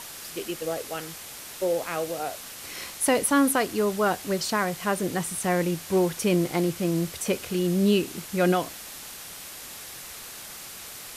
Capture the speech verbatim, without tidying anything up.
to get you the right one for our work. So it sounds like your work with Shareth hasn't necessarily brought in anything particularly new. You're not